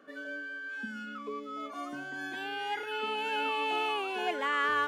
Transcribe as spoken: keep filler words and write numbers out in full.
Dirilah